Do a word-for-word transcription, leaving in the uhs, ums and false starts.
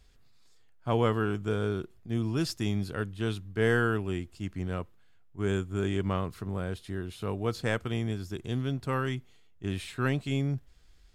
However, the new listings are just barely keeping up with the amount from last year. So what's happening is the inventory is shrinking.